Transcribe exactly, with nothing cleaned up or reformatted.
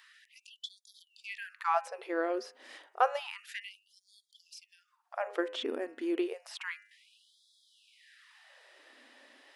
Gods and heroes, on the infinite, on virtue and beauty and strength.